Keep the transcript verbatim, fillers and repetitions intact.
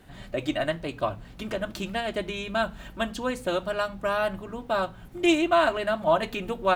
แต่กินอันนั้นไปก่อนกินกับน้ำขิงน่าจะดีมากมันช่วยเสริมพลังปราณคุณรู้เปล่าดีมากเลยนะหมอได้กินทุกวัน